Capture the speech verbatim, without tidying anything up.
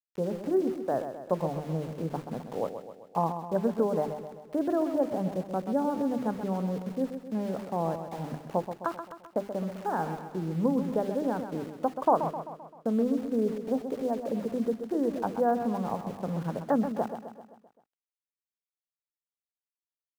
Ser du fryser på gång nu i vattnets spår? Ja, jag förstår det. Det beror helt enkelt på att jag och mina championer just nu har en pop-up second hand i Modgallerian i Stockholm. Så min tid räcker helt enkelt inte tid att göra så många avsnitt som jag hade önskat.